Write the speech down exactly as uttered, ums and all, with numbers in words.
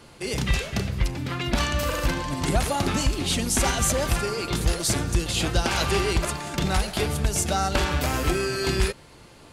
يفهم ديش نساسف فيك فوق ست شدادك نايكف نستعلم